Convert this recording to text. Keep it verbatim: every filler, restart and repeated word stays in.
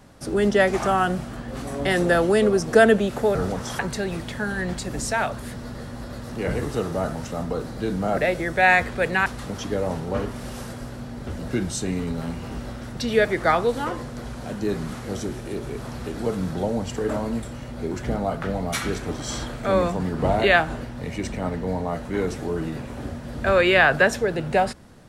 Wind jackets on, and the wind was gonna be quarter until you turn to the south. Yeah, it was at the back most of the time, but it didn't matter. At your back, but not. Once you got on the lake, you couldn't see anything. Did you have your goggles on? I didn't, because it, it, it, it wasn't blowing straight on you. It was kind of like going like this because it's coming oh, from your back. Yeah. And it's just kind of going like this where you. Oh yeah, that's where the dust.